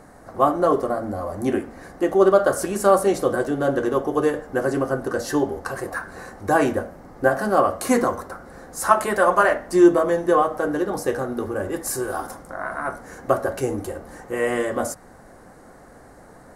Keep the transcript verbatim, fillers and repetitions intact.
ワンアウトランナーはに塁で、ここでバッター杉澤選手の打順なんだけど、ここで中島監督が勝負をかけた。代打中川圭太を送った。さあ圭太頑張れっていう場面ではあったんだけども、セカンドフライでツーアウト。あバッターケンケン、えーまあ